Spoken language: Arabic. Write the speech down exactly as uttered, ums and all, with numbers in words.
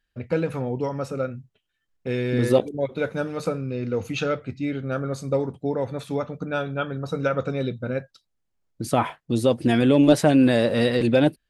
نتكلم في موضوع مثلا، إيه، زي بالظبط. ما قلت لك نعمل مثلا لو في شباب كتير نعمل مثلا دورة كورة، وفي نفس الوقت ممكن نعمل نعمل مثلا لعبة تانية للبنات. صح بالظبط، نعمل لهم مثلا آه، آه، البنات